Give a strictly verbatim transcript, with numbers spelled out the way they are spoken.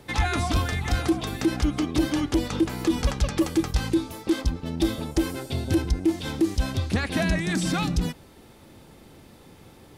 Que que é isso?